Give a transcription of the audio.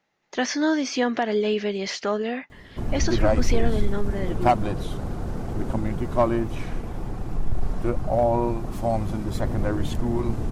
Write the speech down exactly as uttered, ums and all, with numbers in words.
Tras una audición para Leiber y Stoller, estos propusieron el nombre del grupo. Tablets to the community college, to all forms in the secondary school.